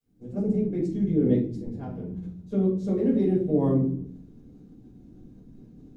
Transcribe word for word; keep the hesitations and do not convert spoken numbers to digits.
It doesn't take a big studio to make these things happen. So, so innovative form